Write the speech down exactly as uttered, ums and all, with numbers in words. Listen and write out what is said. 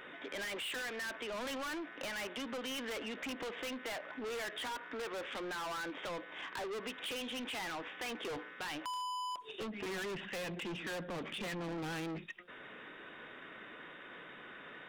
and I'm sure I'm not the only one, and I do believe that you people think that we are chopped liver from now on, so I will be changing channels. Thank you. Bye. So very sad to hear about Channel nine.